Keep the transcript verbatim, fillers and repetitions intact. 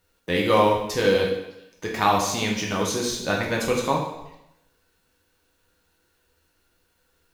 They go to the Coliseum Genosis. I think that's what it's called.